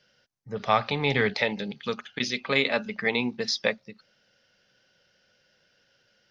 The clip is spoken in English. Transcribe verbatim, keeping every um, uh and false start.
The parking meter attendant looked quizzically at the grinning bespectacled